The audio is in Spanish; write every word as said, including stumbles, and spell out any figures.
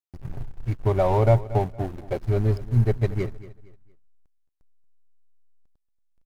y colabora con publicaciones independientes.